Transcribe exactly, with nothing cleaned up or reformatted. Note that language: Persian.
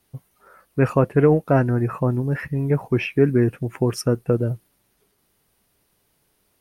به خاطر اون قناری خانوم خنگ خوشگل بهتون فرصت دادم